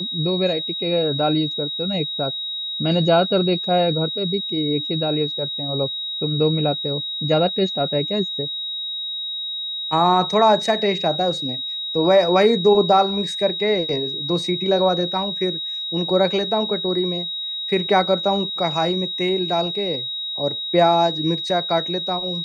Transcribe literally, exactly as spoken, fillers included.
दो वैरायटी के दाल यूज करते हो ना एक साथ। मैंने ज्यादातर देखा है घर पे भी कि एक ही दाल यूज करते हैं वो लोग। तुम दो मिलाते हो, ज्यादा टेस्ट आता है क्या इससे? हाँ, थोड़ा अच्छा टेस्ट आता है उसमें। तो वह वही दो दाल मिक्स करके दो सीटी लगवा देता हूँ, फिर उनको रख लेता हूँ कटोरी में। फिर क्या करता हूँ, कढ़ाई में तेल डाल के और प्याज मिर्चा काट लेता हूँ।